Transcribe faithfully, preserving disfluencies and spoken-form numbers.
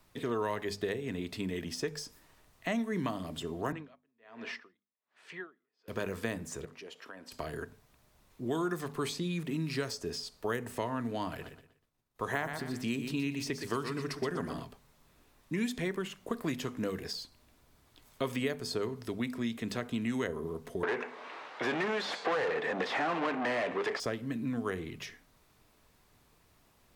particular August day in eighteen eighty-six, angry mobs are running up and down the street, furious about events that have just transpired. Word of a perceived injustice spread far and wide. Perhaps it was the eighteen eighty-six version of a Twitter mob. Newspapers quickly took notice. Of the episode, the weekly Kentucky New Era reported, "The news spread and the town went mad with excitement and rage."